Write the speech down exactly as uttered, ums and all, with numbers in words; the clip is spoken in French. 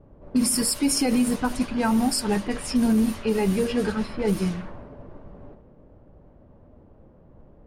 Il se spécialise particulièrement sur la taxinomie et la biogéographie avienne.